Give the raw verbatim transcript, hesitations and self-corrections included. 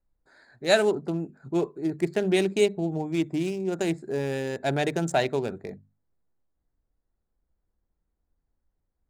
यार वो तुम वो क्रिश्चियन बेल की एक वो मूवी थी, वो तो इस अमेरिकन साइको करके।